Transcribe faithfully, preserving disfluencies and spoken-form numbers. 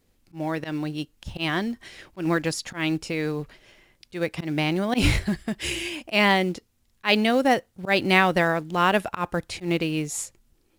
more than we can when we're just trying to do it kind of manually. And I know that right now there are a lot of opportunities